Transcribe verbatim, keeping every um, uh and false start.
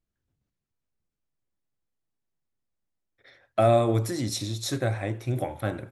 呃，我自己其实吃的还挺广泛的，